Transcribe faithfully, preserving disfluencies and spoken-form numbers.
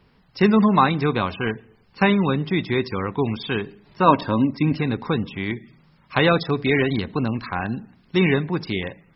前总统马英九表示，蔡英文拒绝九二共识，造成今天的困局，还要求别人也不能谈，令人不解。